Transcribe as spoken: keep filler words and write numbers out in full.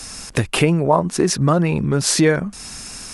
The king wants his money, monsieur.